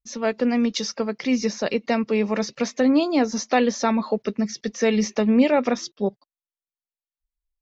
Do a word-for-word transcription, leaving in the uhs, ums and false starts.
финансово-экономического кризиса и темпы его распространения застали самых опытных специалистов мира врасплох.